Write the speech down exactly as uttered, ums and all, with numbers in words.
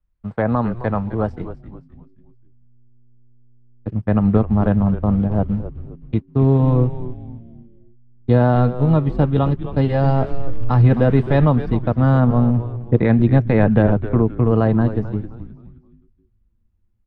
Venom, Venom dua sih. Venom dua kemarin nonton dan itu ya gue nggak bisa bilang itu kayak akhir dari Venom sih, karena emang dari endingnya kayak ada clue-clue lain aja sih.